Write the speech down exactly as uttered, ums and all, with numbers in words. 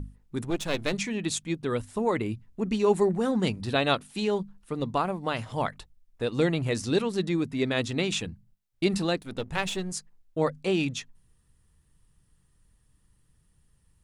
with which I venture to dispute their authority, would be overwhelming did I not feel, from the bottom of my heart, that learning has little to do with the imagination, intellect with the passions, or age